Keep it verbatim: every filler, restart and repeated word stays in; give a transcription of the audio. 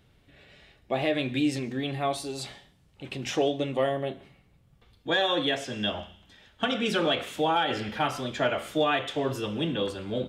By having bees in greenhouses, a controlled environment? Well, yes and no. Honeybees are like flies and constantly try to fly towards the windows and won't